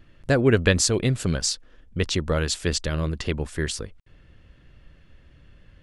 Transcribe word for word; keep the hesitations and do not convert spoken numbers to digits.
That would have been so infamous. Mitya brought his fist down on the table fiercely.